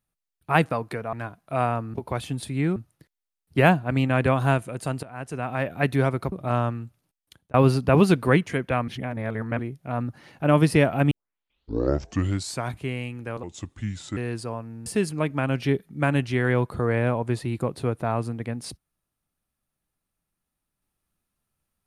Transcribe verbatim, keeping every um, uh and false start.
I felt good on that. Um, questions for you? Yeah, I mean, I don't have a ton to add to that. I, I do have a couple. Um, that was that was a great trip down Michigan earlier, maybe. Um, and obviously, I mean, after his sacking, there were lots of pieces on his like manager managerial career. Obviously, he got to a thousand against